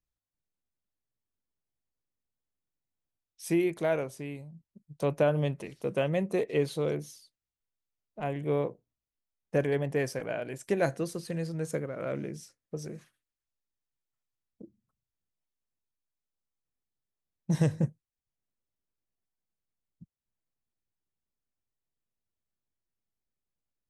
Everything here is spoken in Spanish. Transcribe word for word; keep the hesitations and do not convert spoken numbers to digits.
Sí, claro, sí, totalmente, totalmente. Eso es algo terriblemente desagradable. Es que las dos opciones son desagradables, José.